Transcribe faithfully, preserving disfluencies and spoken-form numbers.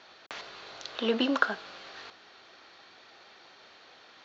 любимка